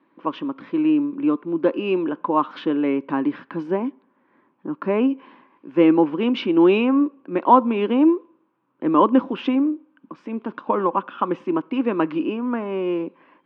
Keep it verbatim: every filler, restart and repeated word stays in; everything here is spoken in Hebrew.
כבר שמתחילים להיות מודעים לכוח של תהליך כזה, אוקיי? והם עוברים שינויים מאוד מהירים, הם מאוד נחושים, עושים את הכל נורא ככה משימתי, ומגיעים